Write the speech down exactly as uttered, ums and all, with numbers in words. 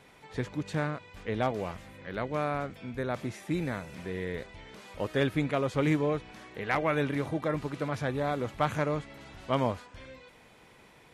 se escucha el agua, el agua de la piscina de Hotel Finca Los Olivos, el agua del río Júcar un poquito más allá, los pájaros, vamos,